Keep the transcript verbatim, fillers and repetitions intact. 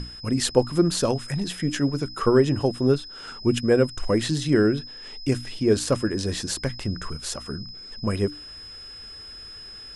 But he spoke of himself and his future with a courage and hopefulness which men of twice his years, if he has suffered as I suspect him to have suffered, might have